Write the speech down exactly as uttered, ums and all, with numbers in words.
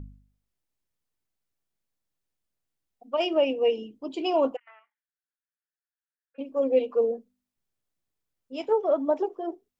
वही वही वही, कुछ नहीं होता है। बिल्कुल बिल्कुल। ये तो मतलब